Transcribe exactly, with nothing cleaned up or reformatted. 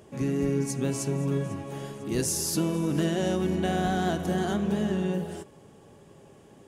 ግልጽ በስውር የሱ ነውና ተአምር